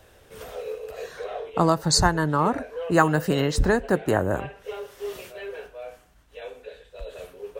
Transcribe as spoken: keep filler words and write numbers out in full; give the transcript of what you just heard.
A la façana nord hi ha una finestra tapiada.